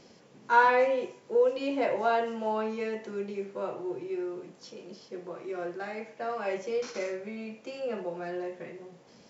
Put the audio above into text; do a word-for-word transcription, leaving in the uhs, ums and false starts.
I only had one more year to live what would you change about your life now I change everything about my life right now